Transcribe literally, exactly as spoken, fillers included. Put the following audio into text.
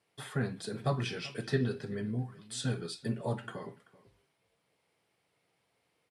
Friends and publishers attended the memorial service in Oddcombe.